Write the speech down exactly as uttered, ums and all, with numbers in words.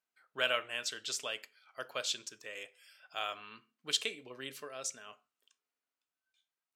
read out an answer, just like our question today, um, which Kate will read for us now.